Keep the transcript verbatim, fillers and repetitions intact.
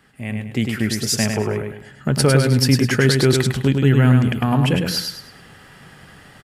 and decrease the sample rate. Right, so as you can see, the trace goes completely around the objects.